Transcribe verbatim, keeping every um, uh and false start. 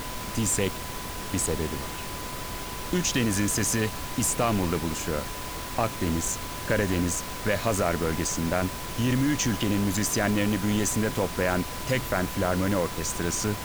değilsek bir sebebi var. Üç denizin sesi İstanbul'da buluşuyor. Akdeniz, Karadeniz ve Hazar bölgesinden yirmi üç ülkenin müzisyenlerini bünyesinde toplayan Tekfen Filarmoni Orkestrası